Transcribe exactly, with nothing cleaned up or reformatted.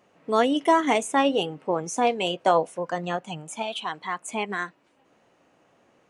我依家喺西營盤西尾道，附近有停車場泊車嗎